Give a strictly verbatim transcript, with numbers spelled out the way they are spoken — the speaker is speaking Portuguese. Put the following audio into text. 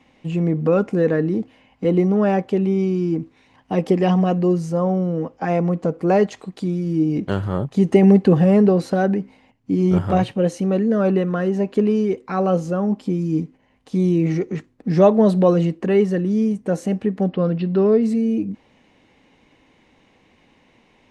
Jimmy Butler ali, ele não é aquele aquele armadorzão ah, é muito atlético que Aham, que tem muito handle, sabe? E aham. parte pra cima, ele não, ele é mais aquele alazão que que jo- joga umas bolas de três ali, tá sempre pontuando de dois e